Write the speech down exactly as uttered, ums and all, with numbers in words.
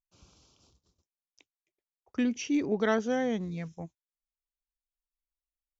включи угрожая небу